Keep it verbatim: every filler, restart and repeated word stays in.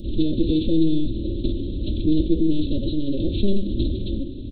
The application uh, will recognize that as another option.